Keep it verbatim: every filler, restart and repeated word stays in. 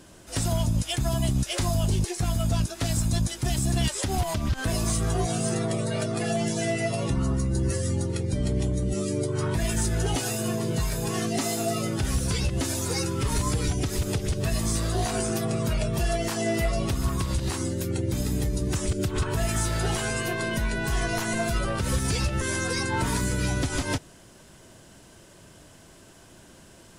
And run it and roll it, cause I'm about the best and the best, and that's war. Makes